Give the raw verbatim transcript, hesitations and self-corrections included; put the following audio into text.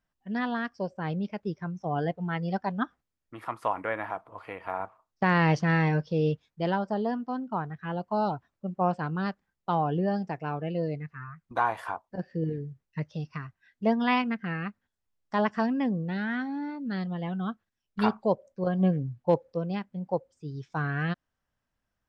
น่ารักสดใสมีคติคำสอนอะไรประมาณนี้แล้วกันเนาะมีคำสอนด้วยนะครับโอเคครับใช่ใช่โอเคเดี๋ยวเราจะเริ่มต้นก่อนนะคะแล้วก็คุณปอสามารถต่อเรื่องจากเราได้เลยนะคะได้ครับก็คือโอเคค่ะเรื่องแรกนะคะกาลครั้งหนึ่งนานนานมาแล้วเนาะมีครับกบตัวหนึ่งกบตัวเนี้ยเป็นกบสีฟ้า